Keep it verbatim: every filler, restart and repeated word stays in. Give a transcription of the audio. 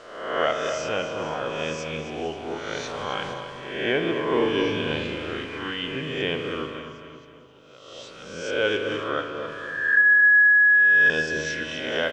represent from our lands in World War time, and the prohibition necessary greed and gambler. Instead, it was reckless. As a strategic